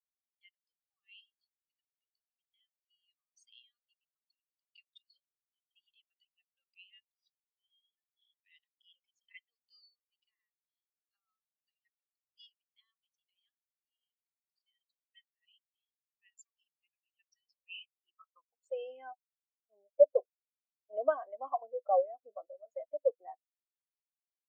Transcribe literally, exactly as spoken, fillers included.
Dạ, đúng rồi ấy. Người ta người từ Việt Nam thì họ sẽ tìm đến mọi người, họ kiểu trợ giúp mình ấy để mà thành lập được cái, a, ừm, gọi là, đăng ký được cái dự án đầu tư với cả, ờ, thành lập được công ty ở Việt Nam hay gì đấy á, thì bọn tớ sẽ giúp bạn đấy. Và sau khi mà người ta thành lập ra rồi ấy, thì bọn tớ cũng sẽ, ừm, tiếp tục nếu mà nếu mà họ có nhu cầu nhá, thì bọn tớ vẫn sẽ tiếp tục là